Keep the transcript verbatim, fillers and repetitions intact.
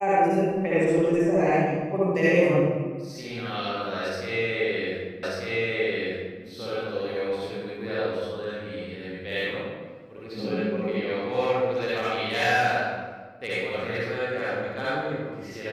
entonces, pero solo te estará ahí por un teléfono. Sí, no, la verdad es que, es que sobre todo yo soy muy cuidadoso de mi, de mi perro, porque sobre, porque yo por, pues de familia tengo el riesgo de quedarme calvo y no quisiera